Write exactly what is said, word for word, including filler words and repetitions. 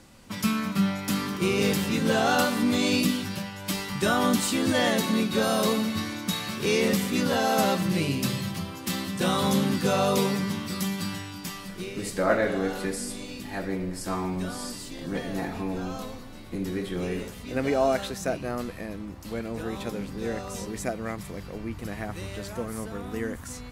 If you love me, don't you let me go. If you love me, don't go. We started with just having songs written at home individually. And then we all actually sat down and went over each other's lyrics. We sat around for like a week and a half of just going over lyrics.